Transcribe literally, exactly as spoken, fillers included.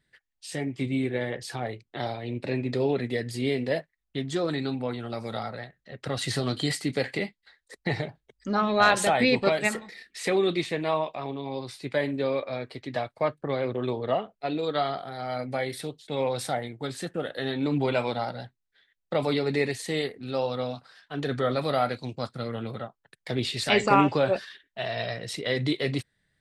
Senti dire, sai, a imprenditori di aziende che i giovani non vogliono lavorare, eh, però si sono chiesti perché? No, Eh, guarda, sai, qui qua- se, potremmo... se uno dice no a uno stipendio eh, che ti dà quattro euro l'ora, allora eh, vai sotto, sai, in quel settore e non vuoi lavorare. Però voglio vedere se loro andrebbero a lavorare con quattro euro l'ora. Capisci? Sai, comunque Esatto. eh, sì, è, di- è difficile